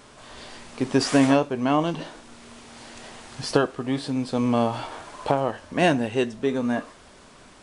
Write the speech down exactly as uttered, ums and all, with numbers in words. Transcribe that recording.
get this thing up and mounted and start producing some uh, power. Man, the head's big on that